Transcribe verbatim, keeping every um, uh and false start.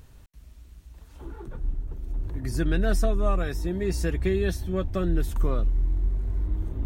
Gezmen-as aḍar-is imi yesserka-as-d waṭṭan n sskeṛ.